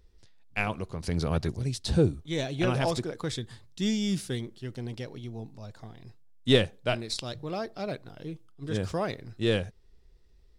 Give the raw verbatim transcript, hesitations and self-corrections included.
outlook on things that I do. Well, he's two. Yeah, you have to ask that question. Do you think you're going to get what you want by crying? Yeah. That, and it's like, well, I, I don't know. I'm just yeah. crying. Yeah.